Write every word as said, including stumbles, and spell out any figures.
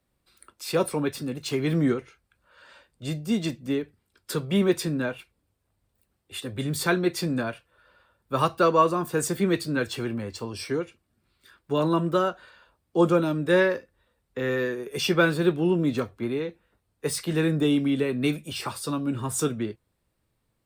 tiyatro metinleri çevirmiyor. Ciddi ciddi tıbbi metinler, işte bilimsel metinler ve hatta bazen felsefi metinler çevirmeye çalışıyor. Bu anlamda o dönemde e, eşi benzeri bulunmayacak biri, eskilerin deyimiyle nev-i şahsına münhasır bir